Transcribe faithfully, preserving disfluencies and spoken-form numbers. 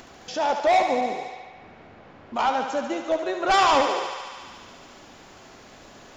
רשע טוב הוא, בעל הצדיק אומרים רע הוא.